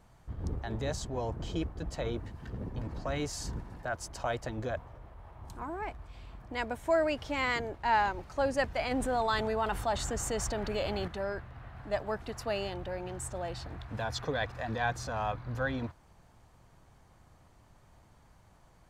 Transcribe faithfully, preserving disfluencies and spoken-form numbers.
And this will keep the tape in place. That's tight and good. All right. Now before we can um, close up the ends of the line, we want to flush the system to get any dirt that worked its way in during installation. That's correct, and that's uh, very important.